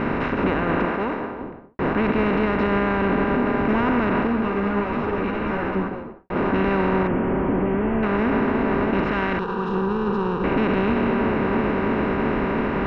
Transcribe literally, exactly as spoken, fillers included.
di ardugo Brigadier General Muhammad Buba Marwa fuɗɗi lewru hitande ujunere ɗiɗi